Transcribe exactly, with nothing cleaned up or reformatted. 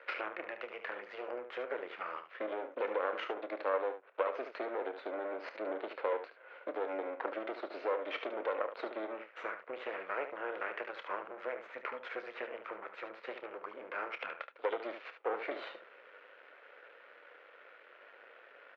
Schlank in der Digitalisierung zögerlich war. Viele Länder haben schon digitale Wahlsysteme oder zumindest die Möglichkeit, über einen Computer sozusagen die Stimme dann abzugeben, sagt Michael Weidner, Leiter des Fraunhofer Instituts für sichere Informationstechnologie in Darmstadt. Relativ häufig